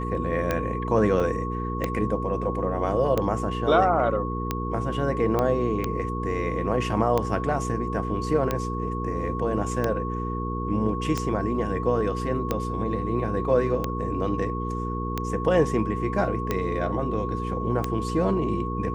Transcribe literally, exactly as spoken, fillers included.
que leer eh, código de, escrito por otro programador, más allá claro. de que, más allá de que no hay, este, no hay llamados a clases, ¿viste? A funciones, este, pueden hacer muchísimas líneas de código, cientos o miles de líneas de código, en donde se pueden simplificar, ¿viste? Armando, qué sé yo, una función y después